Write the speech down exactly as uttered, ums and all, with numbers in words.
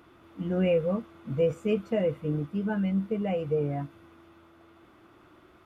Luego desecha definitivamente la idea.